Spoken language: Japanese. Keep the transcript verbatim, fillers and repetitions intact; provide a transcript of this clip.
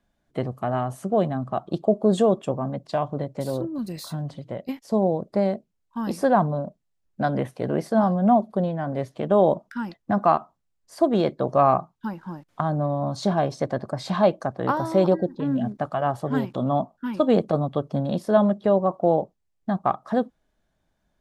てるから、すごいなんか異国情緒がめっちゃ溢れてるそうですよね。感じで。え、そう。で、イはい、スラムなんですけど、イスラはい、ムの国なんですけど、はい、なんかソビエトが、はい、はい。あの、支配してたというか、支配下というか、勢ああ、力圏にあっうんうん。たから、ソビはい、エトの、はい。ソビエトの時にイスラム教がこう、なんか軽く